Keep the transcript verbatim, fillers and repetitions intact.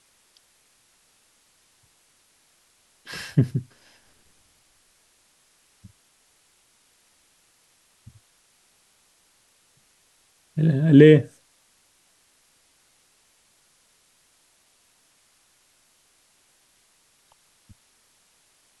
ليه؟